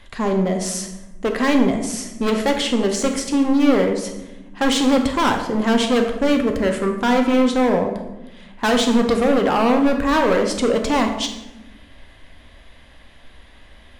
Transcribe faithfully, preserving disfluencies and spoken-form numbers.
Kindness, the kindness, the affection of sixteen years, how she had taught and how she had played with her from five years old, how she had devoted all her powers to attach